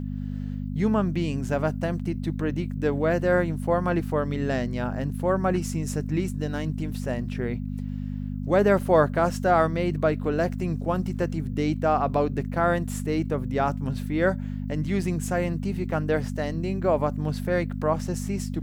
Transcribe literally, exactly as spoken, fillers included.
Human beings have attempted to predict the weather informally for millennia, and formally since at least the nineteenth century. Weather forecasts are made by collecting quantitative data about the current state of the atmosphere and using scientific understanding of atmospheric processes to